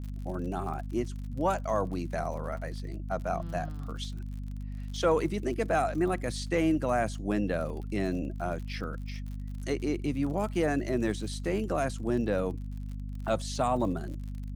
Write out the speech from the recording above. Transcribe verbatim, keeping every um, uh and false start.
or not. It's what are we valorizing about mm. that person? So if you think about, I mean, like a stained glass window in a church, if you walk in and there's a stained glass window of Solomon